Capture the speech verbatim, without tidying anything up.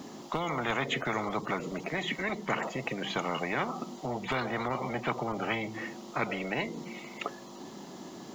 comme les réticules endoplasmiques, c'est une partie qui ne sert à rien, ou bien les mitochondries abîmées.